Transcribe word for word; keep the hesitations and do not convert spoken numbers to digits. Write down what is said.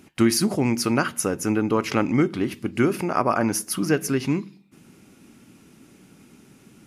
Durchsuchungen zur Nachtzeit sind in Deutschland möglich, bedürfen aber eines zusätzlichen